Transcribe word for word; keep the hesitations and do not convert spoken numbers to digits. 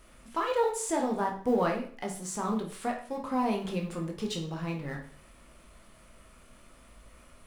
If I don't settle that boy, as the sound of fretful crying came from the kitchen behind her.